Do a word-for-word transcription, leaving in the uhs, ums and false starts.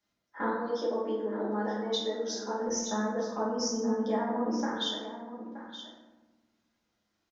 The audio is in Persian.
همونی که با بیرون اومدنش به روزهای سرد پاییزی اون گرما می‌بخشه.